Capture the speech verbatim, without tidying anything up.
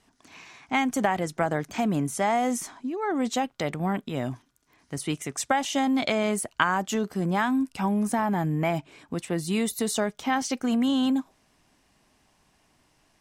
And to that, his brother Taemin says, you were rejected, weren't you? This week's expression is 아주 그냥 경사났네, which was used to sarcastically mean